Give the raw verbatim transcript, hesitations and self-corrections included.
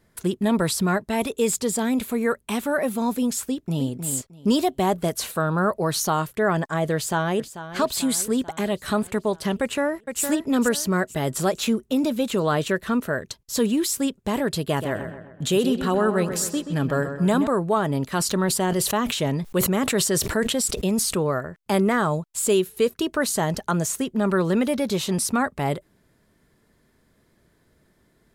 Sleep Number Smart Bed is designed for your ever-evolving sleep needs. Need a bed that's firmer or softer on either side? Helps you sleep at a comfortable temperature? Sleep Number Smart Beds let you individualize your comfort, so you sleep better together. J D Power ranks Sleep Number number one in customer satisfaction with mattresses purchased in-store. And now, save fifty percent on the Sleep Number Limited Edition Smart Bed